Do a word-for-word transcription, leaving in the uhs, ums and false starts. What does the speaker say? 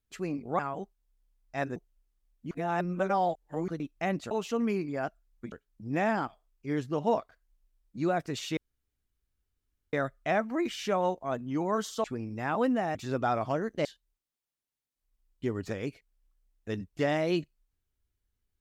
between now and the you got it all really enter social media. Now, here's the hook. You have to share every show on your social between now and that, which is about one hundred days, give or take. The day